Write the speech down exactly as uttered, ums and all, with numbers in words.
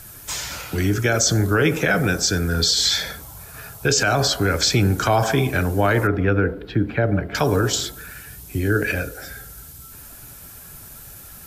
We've got some gray cabinets in this this house. We have seen coffee and white are the other two cabinet colors here at